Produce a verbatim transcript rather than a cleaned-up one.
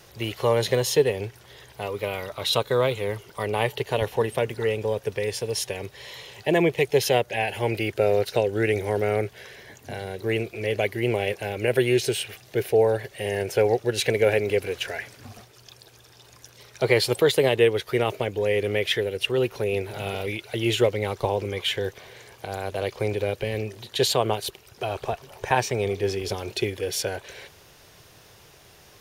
the clone is going to sit in. Uh, we got our, our sucker right here, our knife to cut our forty-five degree angle at the base of the stem, and then we picked this up at Home Depot. It's called Rooting Hormone, uh, green, made by Greenlight. I've um, never used this before, and so we're, we're just going to go ahead and give it a try. Okay, so the first thing I did was clean off my blade and make sure that it's really clean. Uh, I used rubbing alcohol to make sure uh, that I cleaned it up, and just so I'm not uh, passing any disease on to this uh,